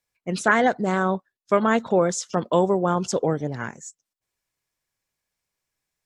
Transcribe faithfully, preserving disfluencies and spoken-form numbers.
and sign up now for my course From Overwhelmed to Organized.